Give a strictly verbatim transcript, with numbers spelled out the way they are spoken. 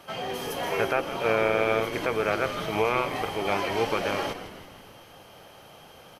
Tetap eh, kita berharap semua berpegang teguh pada